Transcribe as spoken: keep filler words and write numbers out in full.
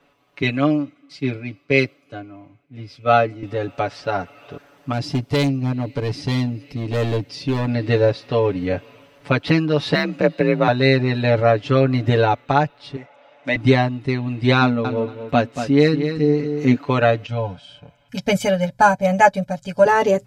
che non si ripetano gli sbagli del passato, ma si tengano presenti le lezioni della storia, facendo sempre prevalere le ragioni della pace mediante un dialogo paziente e coraggioso. Il pensiero del Papa è andato in particolare a